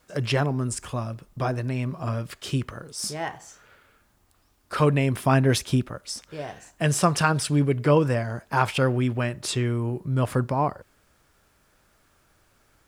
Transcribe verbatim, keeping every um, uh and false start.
a gentleman's club by the name of Keepers. Yes. Codename Finders Keepers. Yes. And sometimes we would go there after we went to Milford Bar.